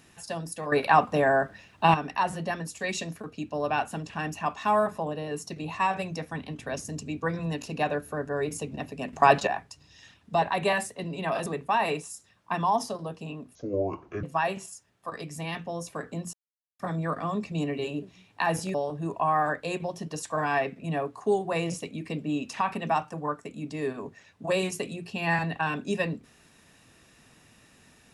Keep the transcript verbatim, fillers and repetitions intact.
Stone story out there um, as a demonstration for people about sometimes how powerful it is to be having different interests and to be bringing them together for a very significant project. But I guess, and you know, as advice, I'm also looking for advice, for examples, for insights from your own community as you who are able to describe, you know, cool ways that you can be talking about the work that you do, ways that you can um, even